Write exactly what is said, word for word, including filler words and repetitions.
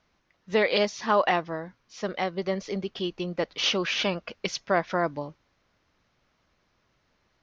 There is, however, some evidence indicating that Shoshenq is preferable.